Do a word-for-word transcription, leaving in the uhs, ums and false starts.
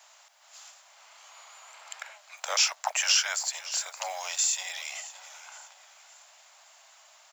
даша путешественница новые серии